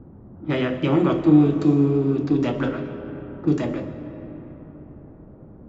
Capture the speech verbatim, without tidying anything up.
Yeah, yeah. That one got two two two tablet, right? Two tablet.